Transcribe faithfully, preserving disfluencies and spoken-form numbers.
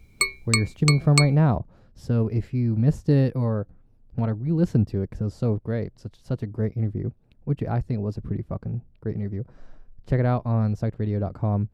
where you're streaming from right now. So if you missed it or want to re-listen to it because it was so great, such such a great interview, which I think was a pretty fucking great interview, check it out on psyched radio dot com.